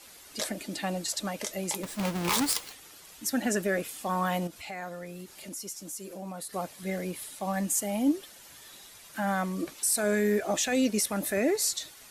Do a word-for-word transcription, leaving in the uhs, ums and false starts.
different container just to make it easier for me to use. This one has a very fine, powdery consistency, almost like very fine sand. Um, so I'll show you this one first.